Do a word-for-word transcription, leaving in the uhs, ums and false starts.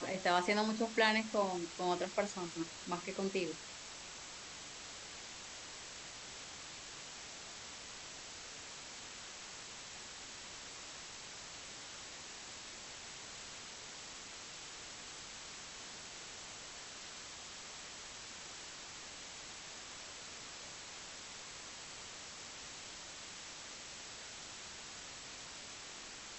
estaba haciendo muchos planes con, con otras personas, más que contigo.